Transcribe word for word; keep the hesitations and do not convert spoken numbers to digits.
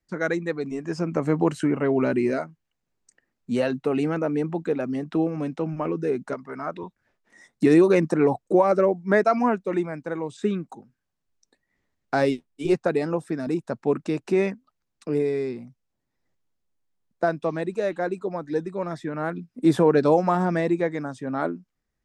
sacar a Independiente Santa Fe por su irregularidad y al Tolima también porque también tuvo momentos malos del campeonato. Yo digo que entre los cuatro, metamos al Tolima entre los cinco, ahí estarían los finalistas, porque es que eh, tanto América de Cali como Atlético Nacional, y sobre todo más América que Nacional,